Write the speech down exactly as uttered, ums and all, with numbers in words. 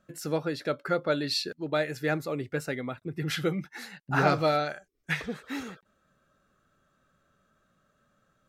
letzte Woche, ich glaube körperlich, wobei es, wir haben es auch nicht besser gemacht mit dem Schwimmen, ja. aber